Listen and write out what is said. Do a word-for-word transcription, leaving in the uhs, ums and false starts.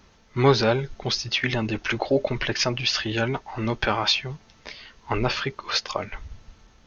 Mosal constitue l'un des plus gros complexes industriels en opération en Afrique australe.